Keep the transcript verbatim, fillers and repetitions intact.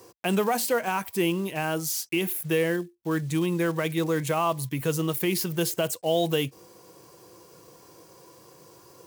And the rest are acting as if they were doing their regular jobs, because in the face of this, that's all they